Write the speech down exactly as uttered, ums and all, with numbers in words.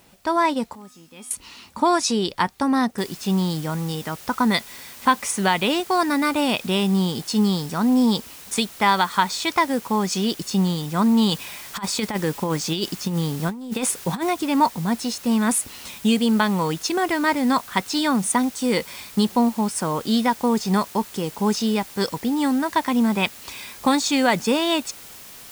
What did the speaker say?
とはいえコージーです。コージーアットマーク いちにーよんにードットコム、 ファックスは ゼロごーななゼロ ゼロにーいちにーよんにー、ツイッターはハッシュタグコージーいちにーよんにー、ハッシュタグコージーいちにーよんにーです。おはがきでもお待ちしています。郵便番号 いちまるまるのはちよんさんきゅう、日本放送飯田浩司の OK コージーアップオピニオンの係まで。今週は ジェーエー